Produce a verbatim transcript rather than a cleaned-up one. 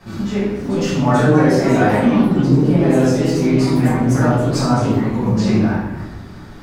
कुछ मॉडल ऐसे आए हैं जिनकी वजह से स्टेट्स में बड़ा उत्साह देखने को मिलेगा।